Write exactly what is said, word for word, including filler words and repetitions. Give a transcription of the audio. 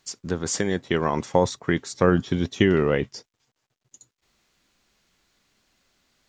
the vicinity around False Creek started to deteriorate.